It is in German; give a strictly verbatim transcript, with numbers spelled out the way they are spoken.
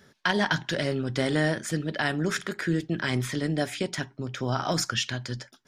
Alle aktuellen Modelle sind mit einem luftgekühlten Einzylinder-Viertaktmotor ausgestattet.